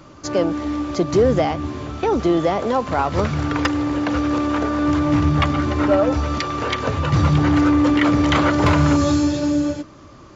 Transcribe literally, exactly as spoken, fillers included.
Ask him to do that, he'll do that, no problem. Go.